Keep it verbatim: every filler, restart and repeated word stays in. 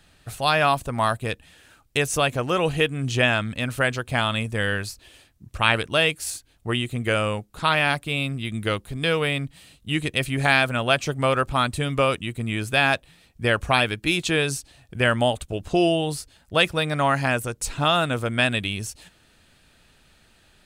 fly off the market. It's like a little hidden gem in Frederick County. There's private lakes where you can go kayaking, you can go canoeing. You can, if you have an electric motor pontoon boat, you can use that. There are private beaches. There are multiple pools. Lake Linganore has a ton of amenities.